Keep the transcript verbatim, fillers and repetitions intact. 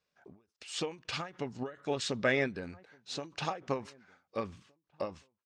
with some type of reckless abandon, some type of of of